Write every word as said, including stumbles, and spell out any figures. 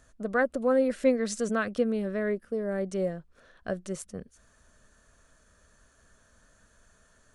The breadth of one of your fingers does not give me a very clear idea of distance.